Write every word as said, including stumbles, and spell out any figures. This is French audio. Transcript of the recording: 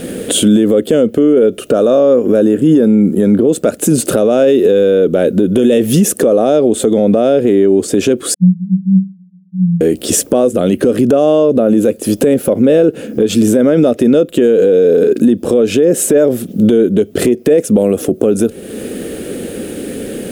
Tu l'évoquais un peu euh, tout à l'heure, Valérie, il y a une, il y a une grosse partie du travail euh, ben, de, de la vie scolaire au secondaire et au cégep aussi, euh, qui se passe dans les corridors, dans les activités informelles. Euh, je lisais même dans tes notes que euh, les projets servent de, de prétexte, bon là, faut pas le dire,